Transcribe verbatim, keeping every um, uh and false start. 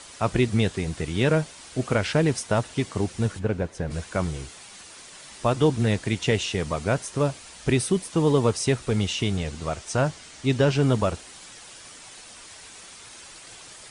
а предметы интерьера украшали вставки крупных драгоценных камней. Подобное кричащее богатство присутствовало во всех помещениях дворца и даже на борту.